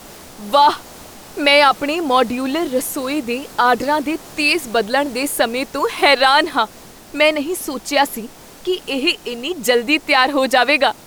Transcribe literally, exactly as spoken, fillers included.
ਵਾਹ! ਮੈਂ ਆਪਣੇ ਮਾਡਿਊਲਰ ਰਸੋਈ ਦੇ ਆਰਡਰਾਂ ਦੇ ਤੇਜ਼ ਬਦਲਣ ਦੇ ਸਮੇਂ ਤੋਂ ਹੈਰਾਨ ਹਾਂ। ਮੈਂ ਨਹੀਂ ਸੋਚਿਆ ਸੀ ਕੀ ਇਹ ਇੰਨੀ ਜਲਦੀ ਤਿਆਰ ਹੋ ਜਾਵੇਗਾ।